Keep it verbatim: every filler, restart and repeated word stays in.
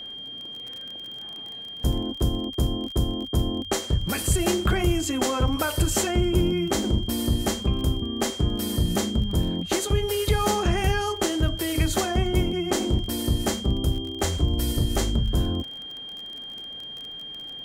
Might seem crazy what I'm about to say. Yes, we need your help in the biggest way.